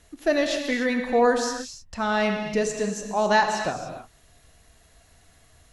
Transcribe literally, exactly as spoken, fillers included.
Finish figuring course, time, distance, all that stuff.